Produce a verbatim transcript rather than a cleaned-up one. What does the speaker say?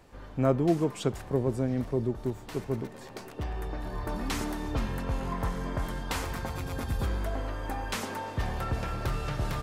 na długo przed wprowadzeniem produktów do produkcji.